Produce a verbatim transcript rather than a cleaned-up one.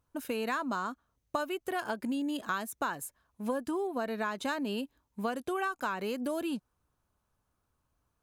ફેરામાં પવિત્ર અગ્નિની આસપાસ વધૂ વરરાજાને વર્તુળાકારે દોરી